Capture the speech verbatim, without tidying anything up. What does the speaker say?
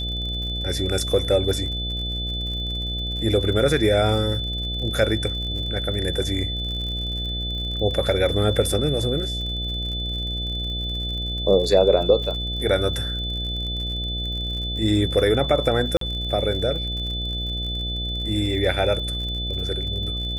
así una escolta o algo así. Y lo primero sería un carrito, una camioneta así, como para cargar nueve personas más o menos. O sea, grandota. Grandota. Y por ahí un apartamento para arrendar y viajar harto, conocer el mundo.